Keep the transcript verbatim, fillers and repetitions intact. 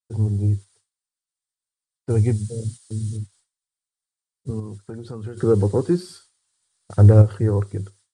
من البيت. كنت باجيب إمم، كنت باجيب ساندوتشات كده بطاطس على خيار كده.